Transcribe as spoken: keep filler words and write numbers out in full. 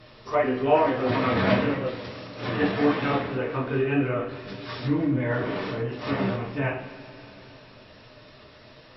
Quite as long as I want to imagine, but just working out because I come to the end of the room there, so I just put it like that.